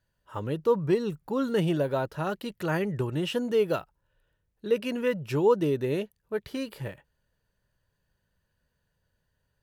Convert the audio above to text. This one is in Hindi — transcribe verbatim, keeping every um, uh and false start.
हमें तो बिलकुल नहीं लगा था कि क्लाइंट डोनेशन देगा, लेकिन वे जो दे दें वह ठीक है।